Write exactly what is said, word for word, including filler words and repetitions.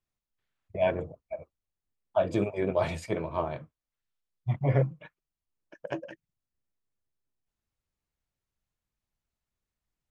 であるので、はい、自分で言うのもあれですけども、はい。